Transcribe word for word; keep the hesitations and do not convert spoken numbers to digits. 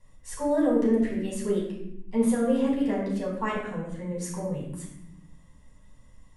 School had opened the previous week, and Sylvie had begun to feel quite at home with her new schoolmates.